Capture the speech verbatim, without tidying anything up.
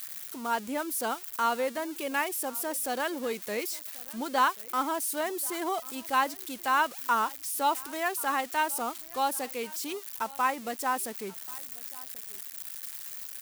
माध्यमसँ आवेदन केनाइ सबसँ सरल होइत अछि, मुदा अहाँ स्वयं सेहो ई काज किताब आ सॉफ्टवेयर सहायतासँ कऽ सकैत छी आ पाइ बचा सकैत छी।